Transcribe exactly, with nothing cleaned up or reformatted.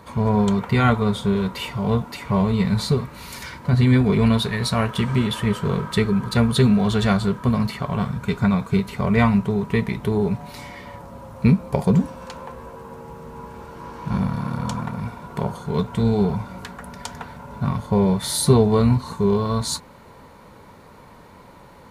然后第二个是调调颜色，但是因为我用的是 S R G B， 所以说这个在这个模式下是不能调了。可以看到可以调亮度、对比度，嗯，饱和度，嗯、呃，饱和度，然后色温和。